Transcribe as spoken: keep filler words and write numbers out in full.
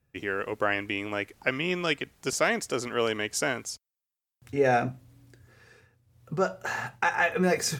You hear O'Brien being like, I mean, like, it, the science doesn't really make sense. Yeah. But, I, I mean, like,